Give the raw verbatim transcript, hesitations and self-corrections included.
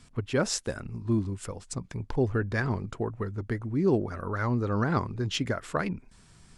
But just then, Lulu felt something pull her down toward where the big wheel went around and around, and she got frightened.